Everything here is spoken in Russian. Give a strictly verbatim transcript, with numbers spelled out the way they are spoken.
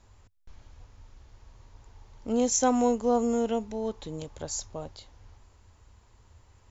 мне самую главную работу не проспать